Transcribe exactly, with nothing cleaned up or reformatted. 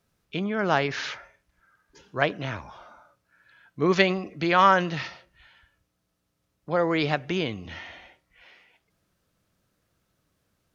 in your life right now, moving beyond where we have been,